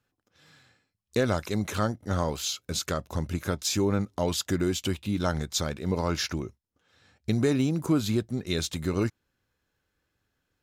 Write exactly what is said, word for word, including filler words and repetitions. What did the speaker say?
Er lag im Krankenhaus. Es gab Komplikationen, ausgelöst durch die lange Zeit im Rollstuhl. In Berlin kursierten erste Gerüchte.